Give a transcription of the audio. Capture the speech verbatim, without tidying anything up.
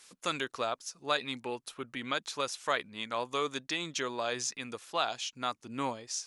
thunderclaps, lightning bolts would be much less frightening, although the danger lies in the flash, not the noise.